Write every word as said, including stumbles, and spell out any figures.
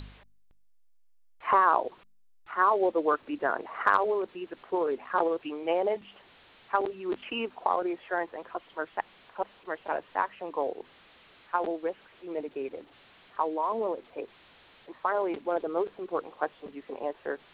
How? How will the work be done? How will it be deployed? How will it be managed? How will you achieve quality assurance and customer customer satisfaction goals? How will risks be mitigated? How long will it take? And finally, one of the most important questions you can answer